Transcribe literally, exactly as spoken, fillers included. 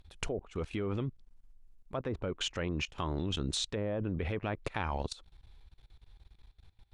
to talk to a few of them, but they spoke strange tongues and stared and behaved like cows.